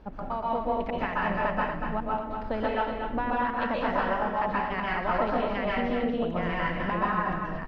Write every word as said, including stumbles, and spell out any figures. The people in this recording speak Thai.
แล้วก็พวกเอกสารต่างๆว่าเคยรับบ้างเอกสารการทำงานว่าเคยทำงานที่มีผลงานบ้าง